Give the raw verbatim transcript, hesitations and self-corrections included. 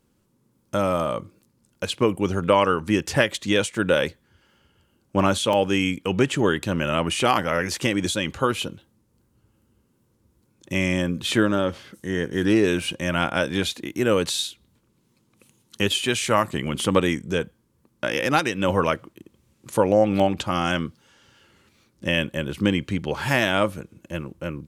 uh, I spoke with her daughter via text yesterday when I saw the obituary come in, and I was shocked. I this can't be the same person. And sure enough, it, it is. And I, I just, you know, it's it's just shocking when somebody that, and I didn't know her like for a long, long time, and and as many people have, and and, and